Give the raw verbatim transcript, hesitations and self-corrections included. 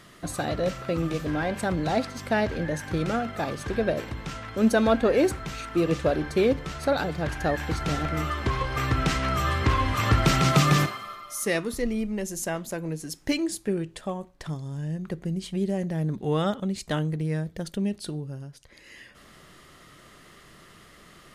Seite bringen wir gemeinsam Leichtigkeit in das Thema geistige Welt. Unser Motto ist, Spiritualität soll alltagstauglich werden. Servus ihr Lieben, es ist Samstag und es ist Pink Spirit Talk Time. Da bin ich wieder in deinem Ohr und ich danke dir, dass du mir zuhörst.